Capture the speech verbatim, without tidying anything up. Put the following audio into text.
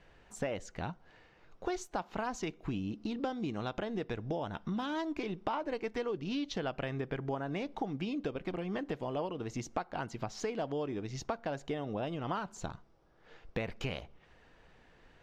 pazzesca, questa frase qui il bambino la prende per buona, ma anche il padre che te lo dice la prende per buona, ne è convinto, perché probabilmente fa un lavoro dove si spacca, anzi fa sei lavori dove si spacca la schiena e non guadagna una mazza. Perché?